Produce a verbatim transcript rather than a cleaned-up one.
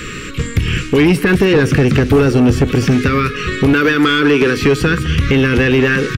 Muy distante de las caricaturas donde se presentaba un ave amable y graciosa, en la realidad